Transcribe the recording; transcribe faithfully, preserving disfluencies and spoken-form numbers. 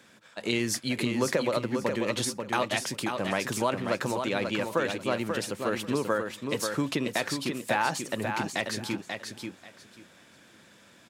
is you can look at what other people do and just out execute them, right? Because a lot of people that come up with the idea first, it's not even just the first mover, it's who can execute fast and who can execute execute.